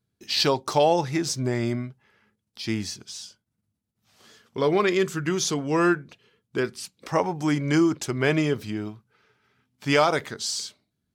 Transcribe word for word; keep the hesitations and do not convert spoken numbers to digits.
shall call his name Jesus. Well, I want to introduce a word that's probably new to many of you, Theotokos.